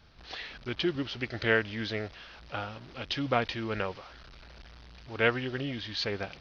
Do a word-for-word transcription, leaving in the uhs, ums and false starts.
The two groups will be compared using um, a two by two ANOVA. Whatever you're going to use, you say that.